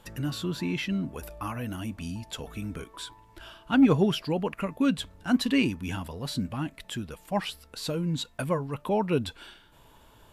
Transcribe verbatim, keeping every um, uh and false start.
in association with R N I B Talking Books. I'm your host Robert Kirkwood, and today we have a listen back to the first sounds ever recorded.